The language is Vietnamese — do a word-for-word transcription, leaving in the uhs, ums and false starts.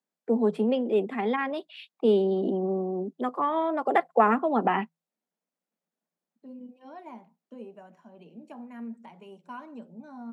Từ Hồ Chí Minh đến Thái Lan ấy, thì nó có nó có đắt quá không hả bạn? Tôi nhớ là tùy vào thời điểm trong năm, tại vì có những, ơ